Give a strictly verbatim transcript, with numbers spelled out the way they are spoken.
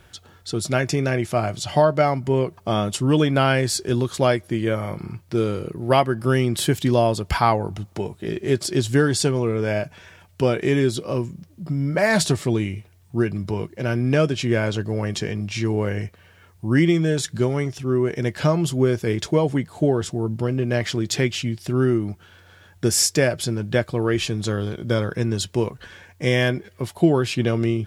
So it's nineteen ninety-five. It's a hardbound book. Uh, it's really nice. It looks like the um, the Robert Greene's fifty Laws of Power book. It, it's it's very similar to that, but it is a masterfully written book, and I know that you guys are going to enjoy reading this, going through it, and it comes with a twelve-week course where Brendan actually takes you through the steps and the declarations are, that are in this book. And of course, you know me